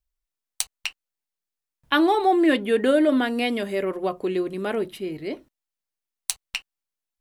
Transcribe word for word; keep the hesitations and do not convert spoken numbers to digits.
Ang'o momiyo jodolo mang'eny ohero rwako lewni marochere?